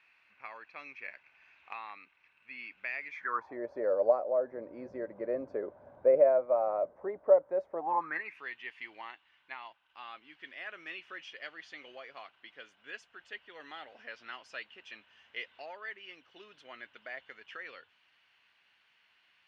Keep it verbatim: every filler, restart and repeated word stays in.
power tongue jack. Um, the baggage doors here you see are a lot larger and easier to get into. They have uh, pre-prepped this for a little mini fridge if you want. Now, um, you can add a mini fridge to every single Whitehawk because this particular model has an outside kitchen. It already includes one at the back of the trailer.